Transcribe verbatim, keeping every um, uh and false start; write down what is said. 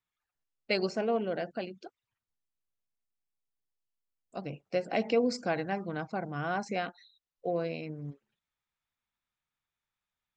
¿Te gusta el olor a eucalipto? Ok, entonces hay que buscar en alguna farmacia o en,